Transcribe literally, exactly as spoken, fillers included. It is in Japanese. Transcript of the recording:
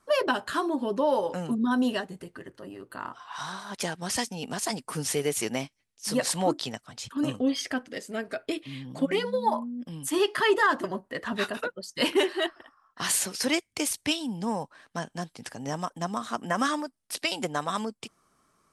めば噛むほどうん。旨味が出てくるというか、ああ、じゃあまさに、まさに燻製ですよね。そいや、のスモー本キーな感じ。うん。当に美味しかったです。なんか、え、うーこれもん。うん。正解だと思って食べ方として。あ、そう、それってスペインの、まあ、なんていうんですかね、生、生ハム、生ハム、スペインで生ハムって